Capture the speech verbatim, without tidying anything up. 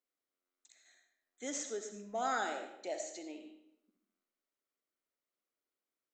This was my destiny.